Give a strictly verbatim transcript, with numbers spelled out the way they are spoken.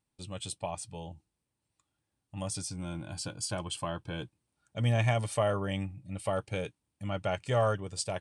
as much as possible, unless it's in an established fire pit. I mean, I have a fire ring in the fire pit in my backyard with a stack